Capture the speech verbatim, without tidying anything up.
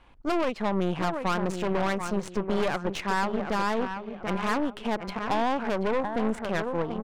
Lori told me how Lori fond Mister Lawrence used to be of the child who died, and how he kept all her little things carefully.